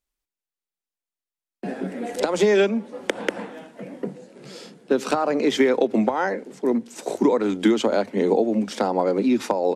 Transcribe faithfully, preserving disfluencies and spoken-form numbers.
Dames en heren, de vergadering is weer openbaar. Voor een goede orde, de deur zou eigenlijk niet even open moeten staan, maar we hebben in ieder geval